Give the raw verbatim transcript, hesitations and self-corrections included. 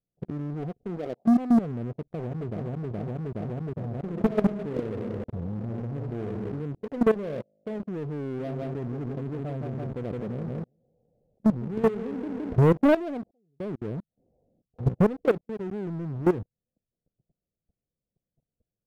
그 확진자가 천만 명 넘었다고 합니다. 합니다. 합니다. 합니다. 지금 조금 전에 프랑스 여수와 관계 미국 경제 상황을 보더라고요. 대단히 한편입니다, 이게. 저는 또 어떻게 되고 있는지